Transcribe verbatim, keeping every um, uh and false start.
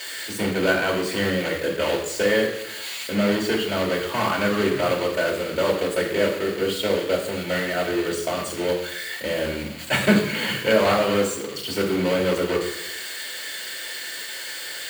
Because I, I was hearing like adults say it in my research, and I was like, huh, I never really thought about that as an adult. But it's like, yeah, for, for sure, definitely learning how to be responsible. And yeah, a lot of us, specifically millennials, like, we're